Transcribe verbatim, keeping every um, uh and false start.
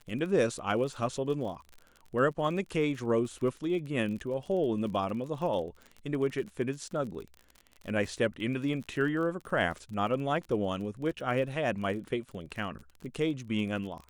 Into this I was hustled and locked, whereupon the cage rose swiftly again to a hole in the bottom of the hull, into which it fitted snugly, and I stepped into the interior of a craft not unlike the one with which I had had my fateful encounter, the cage being unlocked.